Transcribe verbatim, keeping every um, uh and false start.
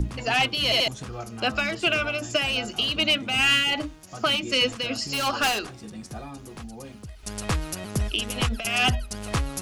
His ideas. The first one I'm going to say is even in bad places, there's still hope. Even in bad